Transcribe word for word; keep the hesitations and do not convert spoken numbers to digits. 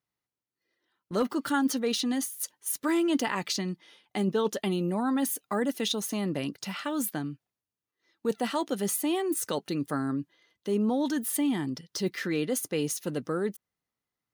Local conservationists sprang into action and built an enormous artificial sandbank to house them. With the help of a sand sculpting firm, they molded sand to create a space for the birds